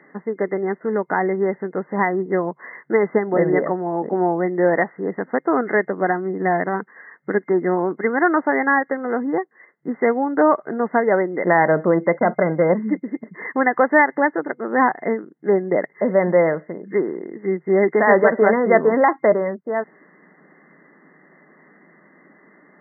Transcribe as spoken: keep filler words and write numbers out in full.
así que tenían sus locales y eso, entonces ahí yo me desenvolvía como, sí. como vendedora, así. Eso fue todo un reto para mí, la verdad, porque yo primero no sabía nada de tecnología y segundo no sabía vender. Claro, tuviste que aprender. Una cosa es dar clase, otra cosa es vender. Es vender, sí. Sí, sí, sí. Hay que o sea, ya tienes, ya tienes la experiencia